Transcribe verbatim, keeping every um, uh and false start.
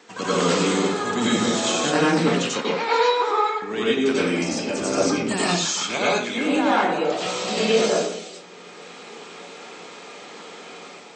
Radio Czko. Radio Telewizja Zazwyczaj. Radio. Radio.